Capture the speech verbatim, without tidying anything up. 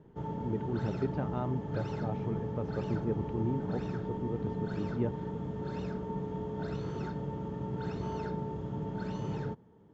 mit unserem Bitterarm, das war schon etwas, was in Serotonin aufgegriffen wird. Das wird hier